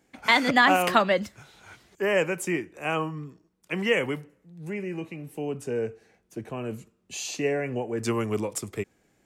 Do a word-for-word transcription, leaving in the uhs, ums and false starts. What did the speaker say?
And a nice um, comment. Yeah, that's it. Um, and yeah, we're really looking forward to to kind of sharing what we're doing with lots of people.